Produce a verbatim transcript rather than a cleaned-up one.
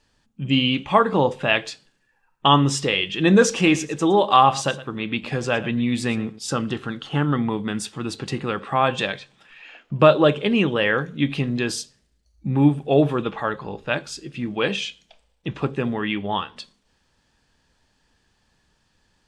the particle effect on the stage. And in this case, it's a little offset for me because I've been using some different camera movements for this particular project. But like any layer, you can just move over the particle effects if you wish and put them where you want.